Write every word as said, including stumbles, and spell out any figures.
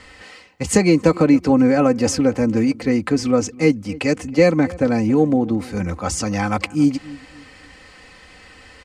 Egy szegény takarítónő eladja születendő ikrei közül az egyiket gyermektelen, jómódú főnökasszonyának, így